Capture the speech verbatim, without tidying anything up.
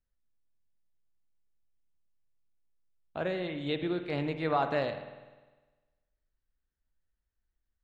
अरे ये भी कोई कहने की बात है।